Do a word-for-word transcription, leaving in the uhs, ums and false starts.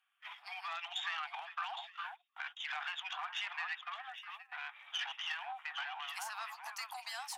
On va annoncer un grand plan euh, qui va résoudre un tiers des écoles euh, sur dix ans. Mais malheureusement, ça va vous coûter combien ?